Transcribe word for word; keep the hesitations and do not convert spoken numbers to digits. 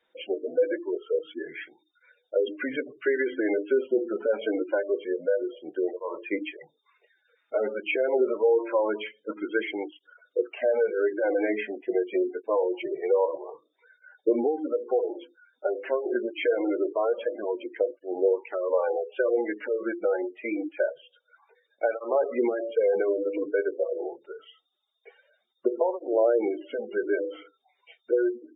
of the Medical Association. I was pre- previously an assistant professor in the Faculty of Medicine doing a lot of teaching. I was the chairman of the Royal College of Physicians of Canada Examination Committee in Pathology in Ottawa. But more to the point, I'm currently the chairman of a biotechnology company in North Carolina selling a COVID nineteen test. And I might, you might say I know a little bit about all of this. The bottom line is simply this. There is